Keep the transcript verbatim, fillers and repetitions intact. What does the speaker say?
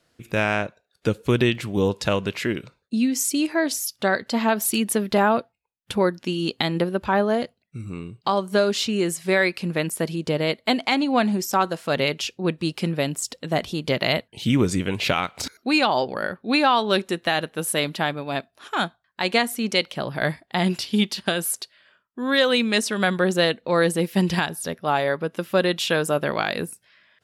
that the footage will tell the truth. You see her start to have seeds of doubt toward the end of the pilot, mm-hmm. although she is very convinced that he did it. And anyone who saw the footage would be convinced that he did it. He was even shocked. We all were. We all looked at that at the same time and went, huh, I guess he did kill her. And he just really misremembers it or is a fantastic liar, but the footage shows otherwise.